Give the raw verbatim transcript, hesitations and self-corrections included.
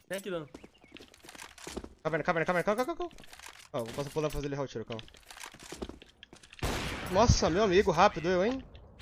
Vem aqui dando. Caverna, caverna, caverna, calma, calma, calma. Ó, vou passar por lá pra fazer ele errar o tiro, calma. Nossa, meu amigo, rápido eu, hein?